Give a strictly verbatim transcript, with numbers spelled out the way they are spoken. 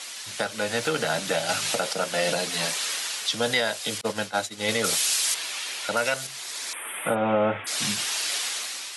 Perdanya itu udah ada peraturan daerahnya, cuman ya implementasinya ini loh, karena kan uh,